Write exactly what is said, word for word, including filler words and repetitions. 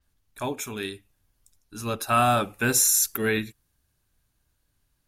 Culturally, Zlatar Beskid